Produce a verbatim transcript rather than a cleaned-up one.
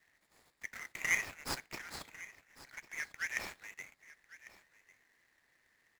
Caucasian suggests me. It could be a British lady.